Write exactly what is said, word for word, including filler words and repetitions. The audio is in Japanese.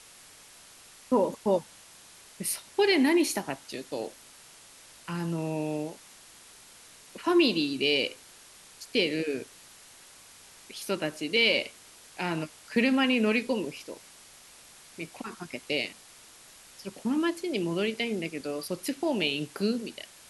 そうそう。で、そこで何したかっていうと、あの、ファミリーで来てる人たちで、あの、車に乗り込む人に声かけて、ちょっとこの町に戻りたいんだけど、そっち方面行くみたいな。